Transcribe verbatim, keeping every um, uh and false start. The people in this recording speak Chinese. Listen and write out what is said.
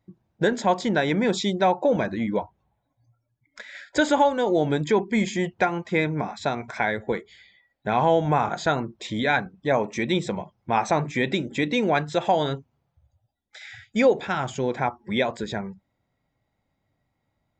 人潮进来也没有吸引到购买的欲望。这时候呢，我们就必须当天马上开会，然后马上提案要决定什么，马上决定，决定完之后呢，又怕说他不要这项